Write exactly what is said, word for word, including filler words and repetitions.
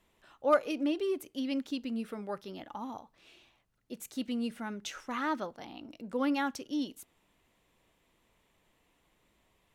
Or it maybe it's even keeping you from working at all. It's keeping you from traveling, going out to eat.